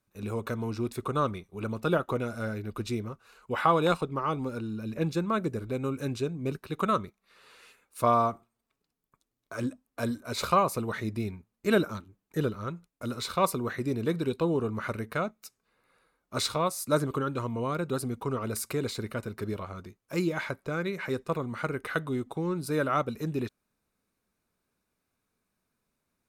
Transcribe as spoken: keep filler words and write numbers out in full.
اللي هو كان موجود في كونامي، ولما طلع كونا... آه كوجيما وحاول ياخد معاه ال... الانجن ما قدر لانه الانجن ملك لكونامي. ف ال... الاشخاص الوحيدين الى الان الى الان الاشخاص الوحيدين اللي يقدروا يطوروا المحركات اشخاص لازم يكون عندهم موارد ولازم يكونوا على سكيل الشركات الكبيره هذه. اي احد تاني حيضطر المحرك حقه يكون زي العاب الاندي